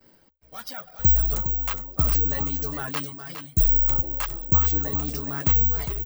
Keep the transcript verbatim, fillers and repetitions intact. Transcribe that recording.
Watch out, watch out. Won't you let me do my lead? Won't you let me do my thing?